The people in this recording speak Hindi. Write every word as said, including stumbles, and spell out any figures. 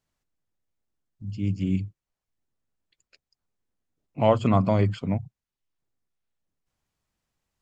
जी जी। और सुनाता हूँ, एक सुनो।